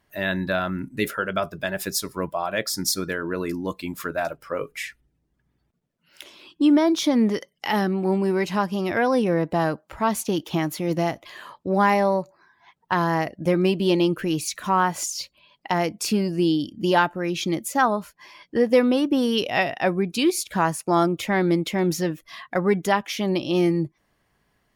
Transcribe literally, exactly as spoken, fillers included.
and um, they've heard about the benefits of robotics. And so they're really looking for that approach. You mentioned um, when we were talking earlier about prostate cancer that while uh, there may be an increased cost uh, to the the operation itself, that there may be a, a reduced cost long term in terms of a reduction in